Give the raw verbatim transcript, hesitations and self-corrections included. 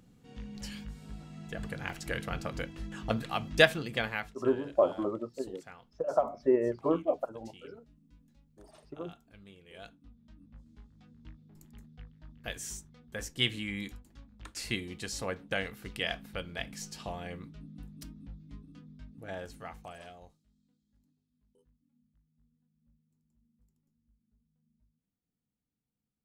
Yeah, we're gonna have to go to Antarctica. I'm, I'm definitely gonna have to uh, sort out the team. Uh, Amelia. Let's let's give you two just so I don't forget for next time. Where's Raphael?